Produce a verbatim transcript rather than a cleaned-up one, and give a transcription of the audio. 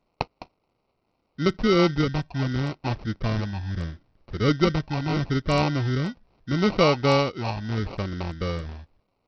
Leke ogenda kuona Afrikana Mahira. Kĩrĩa ngenda kuona Afrikana Mahira nĩ mĩcanga ya Nelson Mandela.